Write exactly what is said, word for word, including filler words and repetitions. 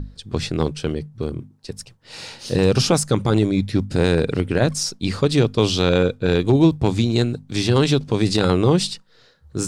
bo się nauczyłem, jak byłem dzieckiem. Ruszyła z kampanią YouTube Regrets i chodzi o to, że Google powinien wziąć odpowiedzialność